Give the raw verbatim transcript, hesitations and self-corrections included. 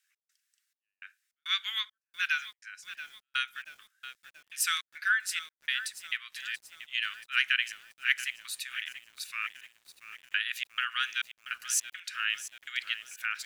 Well, well, that doesn't exist. Uh, for now. Uh, so concurrency is made to be able to do, you know, like that example, x equals two and x equals five. Uh, if you want to run them at the same time, it would get faster.